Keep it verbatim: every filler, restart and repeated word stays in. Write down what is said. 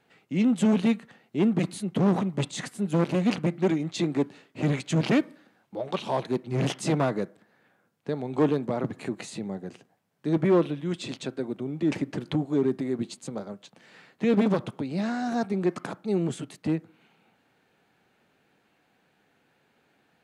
Энэ зүйлийг энэ бичсэн түүхэнд бичигдсэн зүйлийг л бид нэр эн чинь ингээд хэрэгжүүлээд Монгол хоол гэд нэрлэлсэн юм а гэд. Тэ Mongolian barbecue гэсэн юм а гэл. Тэгээ би бол юу ч хэлж чадаагүй үндэ хэлэхэд тэр түүхээрээ тэгээ бичсэн байгаа юм чинь. Тэгээ би бодохгүй яагаад ингэж гадны хүмүүсүүд те